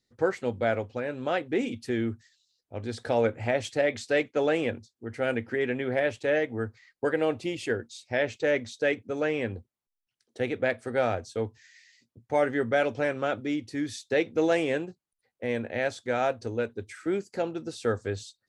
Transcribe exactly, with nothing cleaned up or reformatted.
personal battle plan might be to, I'll just call it hashtag stake the land. We're trying to create a new hashtag. We're working on t-shirts, hashtag stake the land, take it back for God. So part of your battle plan might be to stake the land and ask God to let the truth come to the surface